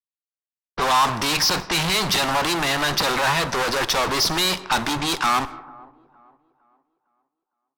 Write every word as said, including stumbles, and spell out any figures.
तो आप देख सकते हैं जनवरी महीना चल रहा है दो हज़ार चौबीस में, अभी भी आम